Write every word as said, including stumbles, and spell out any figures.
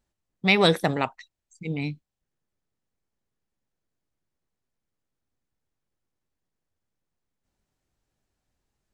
ไม่เวิร์กสำหรับใช่ไหม